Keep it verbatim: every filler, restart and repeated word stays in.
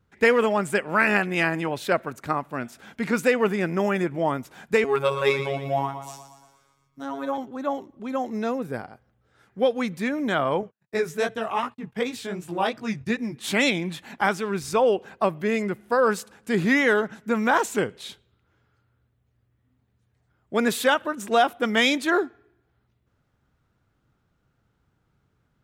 They were the ones that ran the annual Shepherds Conference because they were the anointed ones. They were the labeled ones. No, we don't, we don't, we don't know that. What we do know is that their occupations likely didn't change as a result of being the first to hear the message. When the shepherds left the manger,